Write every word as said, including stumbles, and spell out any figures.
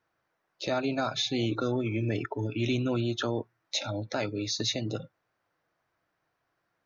加利纳是一个位于美国伊利诺伊州乔戴维斯县的